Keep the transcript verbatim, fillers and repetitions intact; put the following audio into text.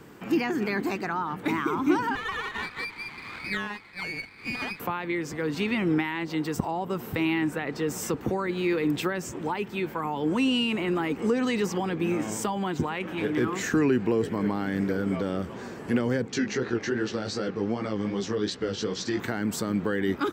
He doesn't dare take it off now. Five years ago, did you even imagine just all the fans that just support you and dress like you for Halloween and like literally just want to be so much like you? It, you know? It truly blows my mind. And uh, you know, we had two trick-or-treaters last night, but one of them was really special. Steve Keim's son, Brady.